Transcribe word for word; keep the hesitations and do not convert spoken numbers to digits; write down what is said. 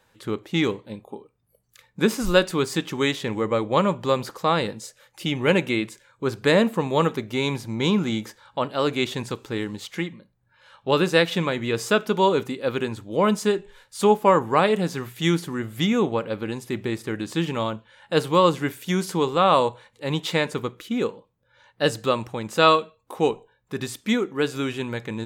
to appeal, end quote. This has led to a situation whereby one of Blum's clients, Team Renegades, was banned from one of the game's main leagues on allegations of player mistreatment. While this action might be acceptable if the evidence warrants it, so far Riot has refused to reveal what evidence they based their decision on, as well as refused to allow any chance of appeal. As Blum points out, quote, the dispute resolution mechanism